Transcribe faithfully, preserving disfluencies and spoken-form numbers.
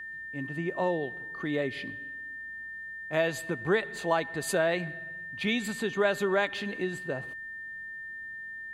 into the old creation. As the Brits like to say, Jesus' resurrection is the